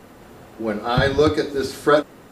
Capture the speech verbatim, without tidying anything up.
When I look at this fret